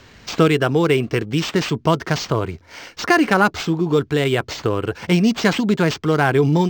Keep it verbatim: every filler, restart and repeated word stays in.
Storie d'amore e interviste su Podcast Story. Scarica l'app su Google Play App Store e inizia subito a esplorare un mondo